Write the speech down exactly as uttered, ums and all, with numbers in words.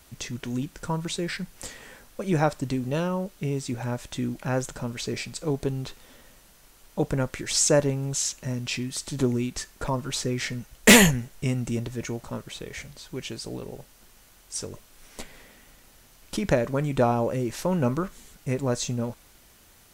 to delete the conversation. What you have to do now is you have to, as the conversation's opened, open up your settings and choose to delete conversation in the individual conversations, which is a little silly. Keypad, when you dial a phone number, it lets you know